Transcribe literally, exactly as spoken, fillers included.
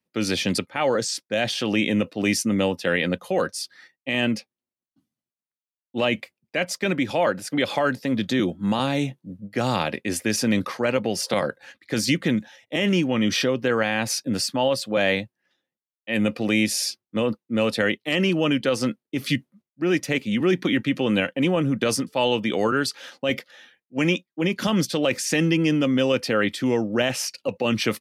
positions of power, especially in the police and the military and the courts. And like, that's going to be hard. It's going to be a hard thing to do. My God, is this an incredible start? Because you can, anyone who showed their ass in the smallest way in the police, mil- military, anyone who doesn't, if you really take it, you really put your people in there, anyone who doesn't follow the orders, like when he, when he comes to like sending in the military to arrest a bunch of